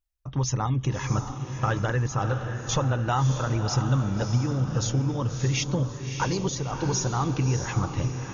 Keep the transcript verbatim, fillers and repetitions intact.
सलाम की रहमत ताजदार रिसालत सल्लल्लाहु अलैहि वसल्लम नबियों, रसूलों और फरिश्तों अलैहिस्सलातु वस्सलाम के लिए रहमत है।